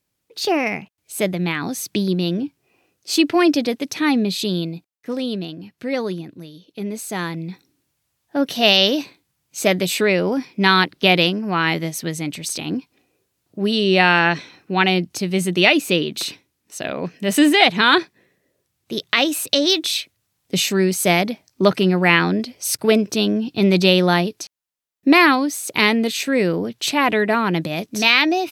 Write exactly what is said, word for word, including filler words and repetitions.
"Sure," said the mouse, beaming. She pointed at the time machine, gleaming brilliantly in the sun. "Okay," said the shrew, not getting why this was interesting. "We, uh, wanted to visit the Ice Age, so this is it, huh?" "The Ice Age?" the shrew said, looking around, squinting in the daylight. Mouse and the shrew chattered on a bit. "Mammoth